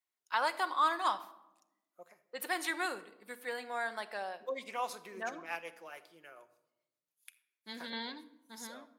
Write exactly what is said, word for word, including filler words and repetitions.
I like them on and off. Okay. It depends your mood. If you're feeling more in like a... Well, you can also do the no? dramatic, like, you know... Mm-hmm. Mm-hmm. So...